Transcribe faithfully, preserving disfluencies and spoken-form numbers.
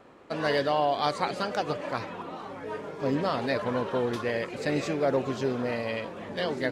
なんだけど、あ、さん家族か。今はね、この通りで先週がろくじゅうめいでお客